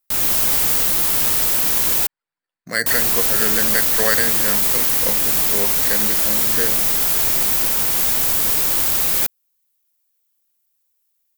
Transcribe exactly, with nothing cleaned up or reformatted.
Michael O'Hanlon provided an example of his work can be found there.